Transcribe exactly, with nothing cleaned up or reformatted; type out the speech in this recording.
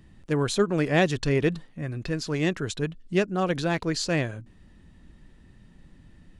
They were certainly agitated and intensely interested, yet not exactly sad.